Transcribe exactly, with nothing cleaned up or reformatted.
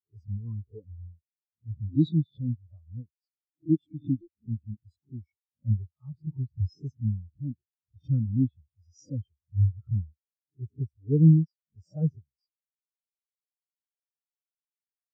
is more important here. When conditions change without notice, good strategic thinking is crucial, and with obstacles consistently encountered, determination is essential in overcoming. It takes willingness, decisiveness,